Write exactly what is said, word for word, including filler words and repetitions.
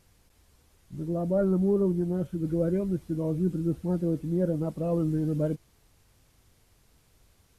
На глобальном уровне наши договоренности должны предусматривать меры, направленные на борьбу